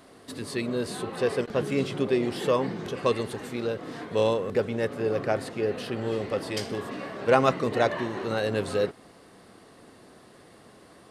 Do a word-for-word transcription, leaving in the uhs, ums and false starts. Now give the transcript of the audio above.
Inwestycyjny z sukcesem. Pacjenci tutaj już są, przechodzą co chwilę, bo gabinety lekarskie przyjmują pacjentów w ramach kontraktu na N F Z.